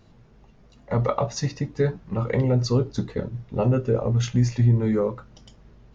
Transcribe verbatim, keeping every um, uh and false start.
Er beabsichtigte, nach England zurückzukehren, landete aber schließlich in New York.